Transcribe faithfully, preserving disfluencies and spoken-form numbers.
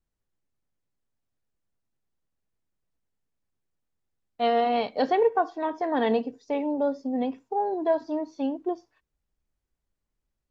É, eu sempre faço final de semana, nem que seja um docinho, nem que for um docinho simples.